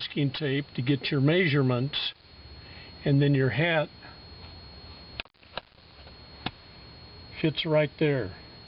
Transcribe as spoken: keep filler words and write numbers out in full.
masking tape to get your measurements, and then your hat fits right there.